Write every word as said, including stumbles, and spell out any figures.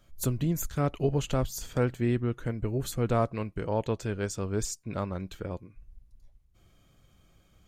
Zum Dienstgrad Oberstabsfeldwebel können Berufssoldaten und beorderte Reservisten ernannt werden.